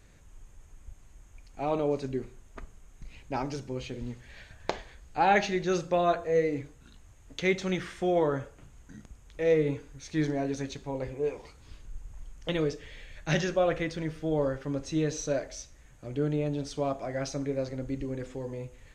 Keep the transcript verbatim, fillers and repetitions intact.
I don't know what to do. Nah, I'm just bullshitting you. I actually just bought a K twenty-four A. Excuse me, I just ate Chipotle. Ugh. Anyways, I just bought a K twenty-four from a T S X. I'm doing the engine swap. I got somebody that's going to be doing it for me.